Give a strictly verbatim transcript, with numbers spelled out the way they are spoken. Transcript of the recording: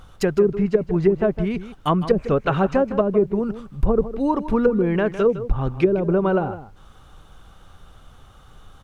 चतुर्थीच्या पूजेसाठी आमच्या स्वतःच्याच बागेतून भरपूर फुलं मिळण्याचं भाग्य लाभलं मला।